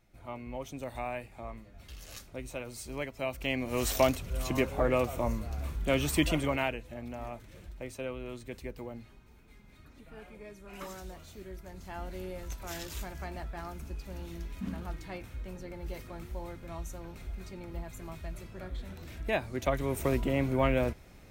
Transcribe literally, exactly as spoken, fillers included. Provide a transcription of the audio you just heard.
Um, emotions are high. Um, like I said, it was, it was like a playoff game. It was fun to, to be a part of. Um, you know, it was just two teams going at it, and uh, like I said, it was, it was good to get the win. Do you feel like you guys were more on that shooter's mentality as far as trying to find that balance between, you know, how tight things are going to get going forward, but also continuing to have some offensive production? Yeah, we talked about before the game. We wanted to